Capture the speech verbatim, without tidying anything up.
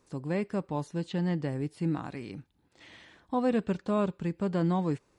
veka posvećene Devici Mariji. Ovaj repertoar pripada novoj